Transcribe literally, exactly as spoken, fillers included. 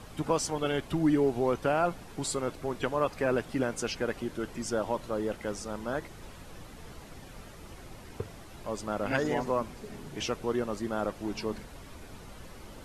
Tudjuk azt mondani, hogy túl jó voltál, huszonöt pontja maradt, kell egy kilences kerekítő, hogy tizenhatra érkezzen meg. Az már a helyén van, és akkor jön az imára kulcsolt